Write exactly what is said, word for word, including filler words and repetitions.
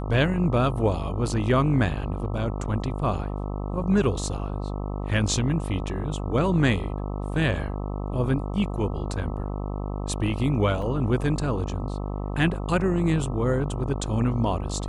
Baron Bavois was a young man of about twenty-five, of middle size, handsome in features, well-made, fair, of an equable temper, speaking well and with intelligence, and uttering his words with a tone of modesty.